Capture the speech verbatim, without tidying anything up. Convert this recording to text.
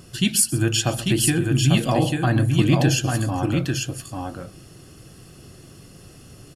betriebswirtschaftliche wie auch eine politische Frage.